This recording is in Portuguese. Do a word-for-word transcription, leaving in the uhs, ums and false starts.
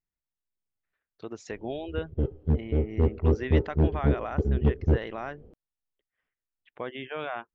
Toda segunda. E inclusive tá com vaga lá, se um dia quiser ir lá, a gente pode ir jogar.